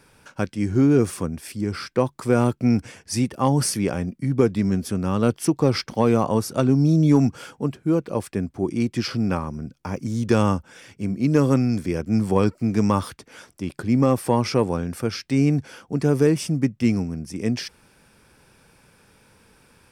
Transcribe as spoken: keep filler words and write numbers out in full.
hat die Höhe von vier Stockwerken, sieht aus wie ein überdimensionaler Zuckerstreuer aus Aluminium und hört auf den poetischen Namen AIDA. Im Inneren werden Wolken gemacht. Die Klimaforscher wollen verstehen, unter welchen Bedingungen sie entstehen.